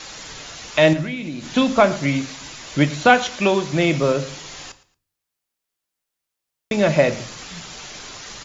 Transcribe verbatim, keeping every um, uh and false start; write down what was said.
And really, two countries with such close neighbors moving ahead